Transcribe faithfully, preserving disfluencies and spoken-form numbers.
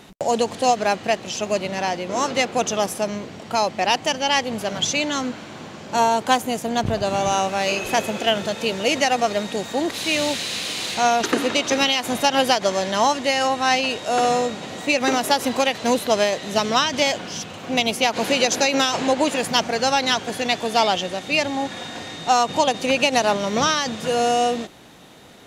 Od oktobra pretprošle godine radim ovdje. Počela sam kao operator da radim za mašinom. Kasnije sam napredovala, sad sam trenutno tim lider, obavljam tu funkciju. Što se tiče mene, ja sam stvarno zadovoljna ovdje. Firma ima sasvim korektne uslove za mlade. Meni se jako sviđa što ima mogućnost napredovanja ako se neko zalaže za firmu. Kolektiv je generalno mlad.